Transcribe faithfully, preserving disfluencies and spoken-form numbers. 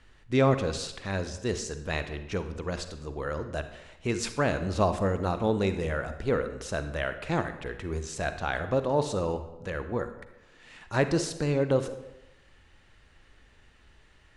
The artist has this advantage over the rest of the world, that his friends offer not only their appearance and their character to his satire, but also their work. I despaired of